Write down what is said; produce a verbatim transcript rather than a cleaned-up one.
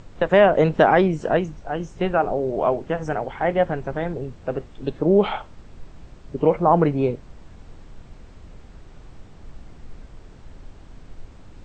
انت فاهم، انت عايز عايز عايز تزعل او او تحزن او حاجه، فانت فاهم انت بت... بتروح بتروح لعمرو دياب.